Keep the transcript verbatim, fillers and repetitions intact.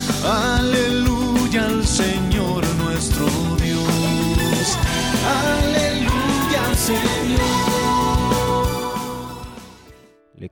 Aleluya al Señor nuestro Dios. Aleluya al Señor.